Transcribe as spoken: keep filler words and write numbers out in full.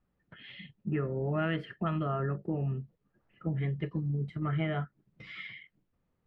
Yo a veces cuando hablo con, con gente con mucha más edad,